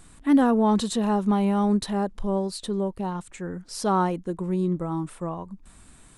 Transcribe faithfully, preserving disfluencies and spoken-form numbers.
And I wanted to have my own tadpoles to look after, sighed the green-brown frog.